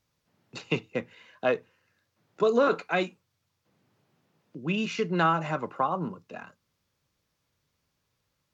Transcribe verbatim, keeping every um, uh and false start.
I, but look, I we should not have a problem with that.